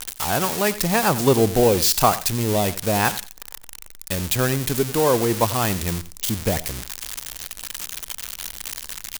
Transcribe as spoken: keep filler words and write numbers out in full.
I don't like to have little boys talk to me like that." And turning to the doorway behind him, he beckoned.